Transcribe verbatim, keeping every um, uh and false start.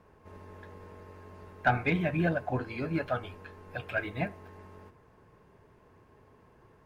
També hi havia l'acordió diatònic, el clarinet.